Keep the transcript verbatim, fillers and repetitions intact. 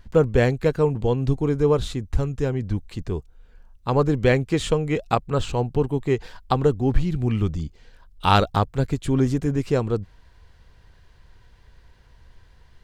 আপনার bank account বন্ধ করে দেওয়ার সিদ্ধান্তে আমি দুঃখিত। আমাদের ব্যাঙ্কের সঙ্গে আপনার সম্পর্ককে আমরা গভীর মূল্য দিই, আর আপনাকে চলে যেতে দেখে আমরা